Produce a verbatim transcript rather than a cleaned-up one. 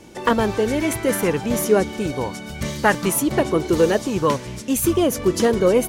a mantener este servicio activo. Participa con tu donativo y sigue escuchando este